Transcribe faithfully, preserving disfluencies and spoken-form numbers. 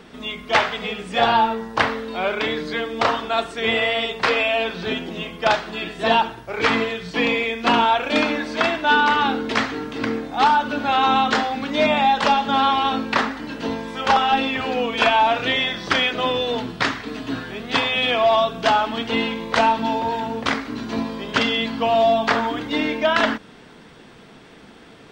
Никак нельзя рыжему на свете жить, никак нельзя. Рыжина, рыжина, одному мне дана. Свою я рыжину не отдам никому, никому, никому.